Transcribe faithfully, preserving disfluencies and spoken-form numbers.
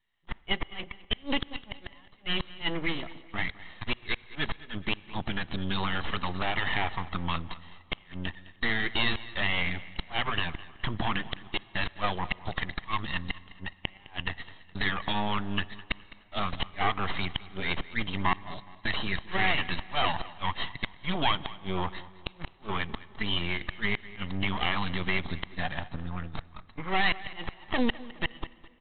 It's like in between imagination and real. Right. It's going to be open at the Miller for the latter half of the month, and there is a collaborative component as well where people can come and, and add their own uh, geography to a three D model that he has created right. as well. So if you want to influence the creation of New Island, you'll be able to do that at the Miller this month. Right.